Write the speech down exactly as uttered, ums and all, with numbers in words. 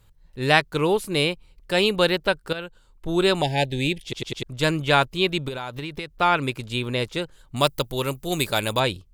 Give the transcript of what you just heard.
Lacrosse ने केईं ब'रें तक्कर पूरे महाद्वीप च जनजातियें दी बिरादरी ते धार्मिक जीवनै च म्हत्तवपूर्ण भूमिका नभाई।